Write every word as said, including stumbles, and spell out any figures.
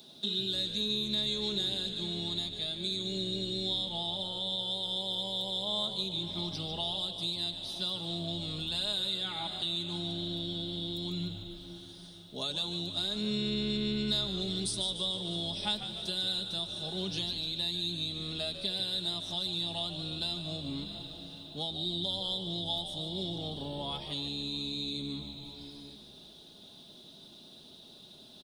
الذين ينادونك من وراء الحجرات أكثرهم لا يعقلون ولو أنهم صبروا حتى تخرج إليهم لكان خيرا لهم والله غفور رحيم.